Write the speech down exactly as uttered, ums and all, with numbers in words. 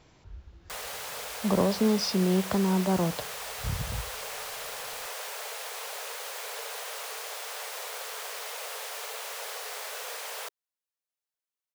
грозная семейка наоборот.